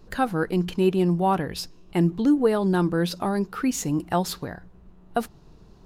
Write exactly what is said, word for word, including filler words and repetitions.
cover in Canadian waters, and blue whale numbers are increasing elsewhere. Of